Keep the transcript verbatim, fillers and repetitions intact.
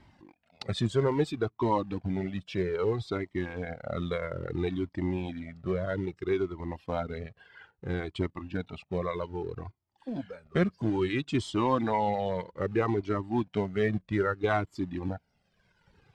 si sono messi d'accordo con un liceo, sai che al, negli ultimi due anni credo devono fare, eh, c'è il progetto scuola-lavoro. Uh, bello. Per cui ci sono, abbiamo già avuto venti ragazzi di una